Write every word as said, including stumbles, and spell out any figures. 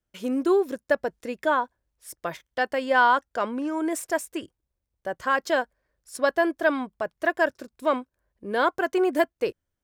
हिन्दूवृत्तपत्रिका स्पष्टतया कम्यूनिस्ट् अस्ति, तथा च स्वतन्त्रं पत्रकर्तृत्वं न प्रतिनिधत्ते।